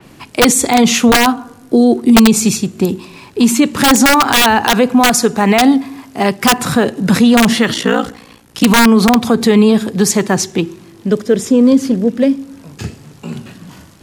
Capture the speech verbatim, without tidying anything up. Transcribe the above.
Est-ce un choix ou une nécessité? Ici présent euh, avec moi à ce panel, euh, quatre brillants chercheurs qui vont nous entretenir de cet aspect. Docteur Siné, s'il vous plaît.